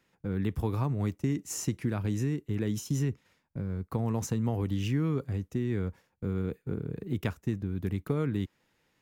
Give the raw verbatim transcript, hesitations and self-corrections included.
euh, les programmes ont été sécularisés et laïcisés. Euh, quand l'enseignement religieux a été euh, euh, écarté de, de l'école et